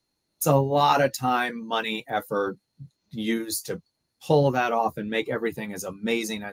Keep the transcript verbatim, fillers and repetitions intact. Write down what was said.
It's a lot of time, money, effort used to pull that off and make everything as amazing as